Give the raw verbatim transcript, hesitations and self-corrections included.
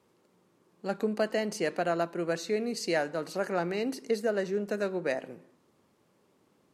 La competència per a l'aprovació inicial dels reglaments és de la Junta de Govern.